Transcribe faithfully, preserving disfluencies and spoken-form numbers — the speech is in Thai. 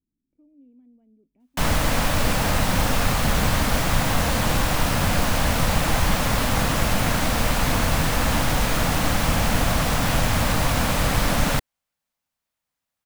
พรุ่งนี้มันวันหยุดราชการ